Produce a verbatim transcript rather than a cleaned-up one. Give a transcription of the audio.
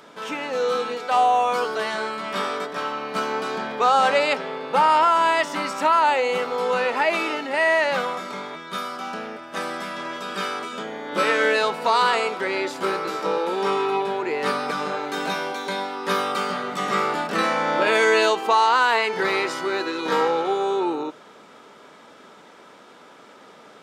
Killed his darling, but he buys his time away hating hell, where he'll find grace with his loaded gun, where he'll find grace with his loaded